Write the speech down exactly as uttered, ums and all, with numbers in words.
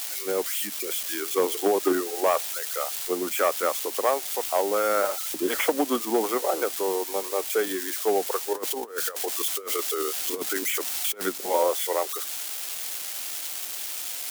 необхідності за згодою власника вилучати автотранспорт. Але якщо будуть зловживання, то на, на це є військова прокуратура, яка буде стежити за тим, щоб все відбувалося в рамках